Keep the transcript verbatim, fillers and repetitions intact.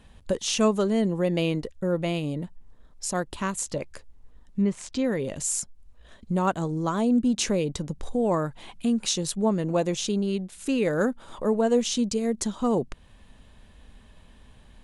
but Chauvelin remained urbane, sarcastic, mysterious. Not a line betrayed to the poor, anxious woman whether she need fear or whether she dared to hope.